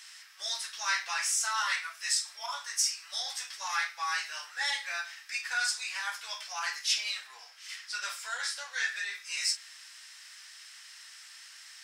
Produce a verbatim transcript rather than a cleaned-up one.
multiplied by sine of this quantity multiplied by the omega, because we have to apply the chain rule. So the first derivative is